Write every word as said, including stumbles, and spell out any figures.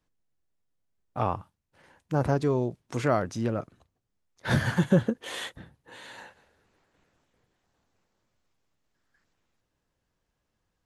啊，那它就不是耳机了。